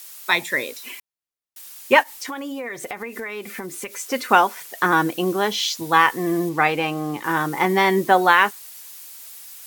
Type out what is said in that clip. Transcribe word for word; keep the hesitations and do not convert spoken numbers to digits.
by trade. Yep, twenty years, every grade from sixth to twelfth, um, English, Latin, writing, um, and then the last